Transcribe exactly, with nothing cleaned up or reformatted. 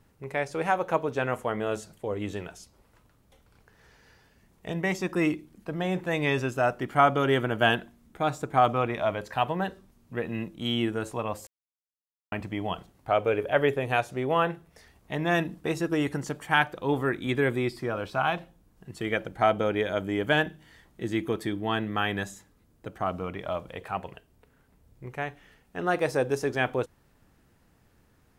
Okay, so we have a couple of general formulas for using this. And basically, the main thing is, is that the probability of an event plus the probability of its complement, written e to this little c, is going to be one. Probability of everything has to be one. And then basically you can subtract over either of these to the other side. And so you get the probability of the event is equal to one minus the probability of a complement. Okay? And like I said, this example is